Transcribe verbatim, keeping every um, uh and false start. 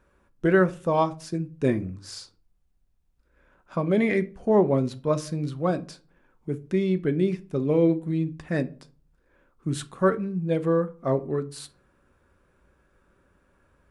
bitter thoughts and things. How many a poor one's blessings went with thee beneath the low green tent, whose curtain never outwards